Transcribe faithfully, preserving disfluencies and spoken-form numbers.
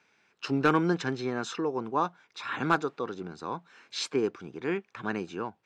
중단 없는 전진이라는 슬로건과 잘 맞아떨어지면서 시대의 분위기를 담아내지요.